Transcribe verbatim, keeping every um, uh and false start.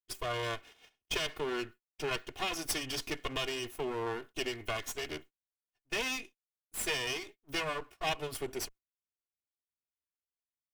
via check or direct deposit, so you just get the money for getting vaccinated. They say there are problems with this